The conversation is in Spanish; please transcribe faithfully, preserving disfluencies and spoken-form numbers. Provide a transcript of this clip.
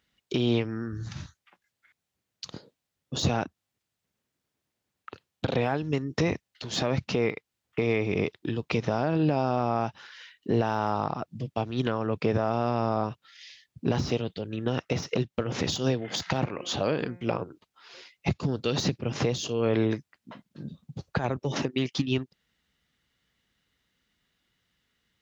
Y, o sea, realmente tú sabes que eh, lo que da la, la dopamina o lo que da la serotonina es el proceso de buscarlo, ¿sabes? En plan, es como todo ese proceso, el buscar doce mil quinientos.